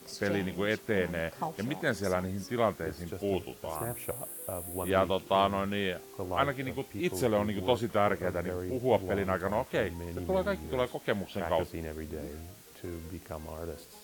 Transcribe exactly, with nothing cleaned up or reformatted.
peli niin kuin etenee ja miten siellä niihin tilanteisiin puututaan. Ja tota, no niin, ainakin niin kuin itselle on niin kuin tosi tärkeää niin puhua pelin aikana, okei, okay, se tulee, kaikki tulee kokemuksen kautta.